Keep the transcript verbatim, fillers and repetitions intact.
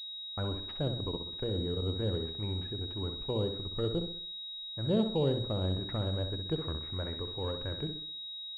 I was sensible of the failure of the various means hitherto employed for the purpose, and therefore inclined to try a method different from any before attempted.